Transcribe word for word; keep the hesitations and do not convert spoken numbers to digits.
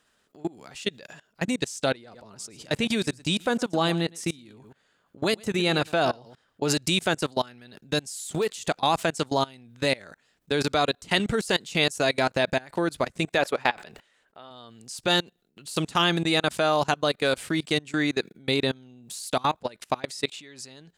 Ooh, I should. Uh, I need to study up, honestly. I think he was a defensive lineman at C U, went to the N F L, was a defensive lineman, then switched to offensive line there. There's about a ten percent chance that I got that backwards, but I think that's what happened. Um, spent some time in the N F L, had like a freak injury that made him stop like five, six years in.